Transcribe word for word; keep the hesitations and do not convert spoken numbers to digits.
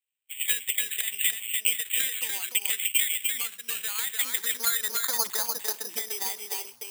shows the confession. Is a truthful one, because here is the most bizarre thing that we've learned in the criminal justice system here in the United States.